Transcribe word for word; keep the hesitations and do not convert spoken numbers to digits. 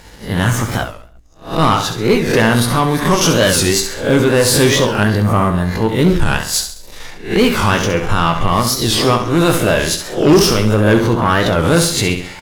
in Africa. But the dams come with controversies over their social and environmental impacts. Big hydropower plants disrupt river flows, altering the local biodiversity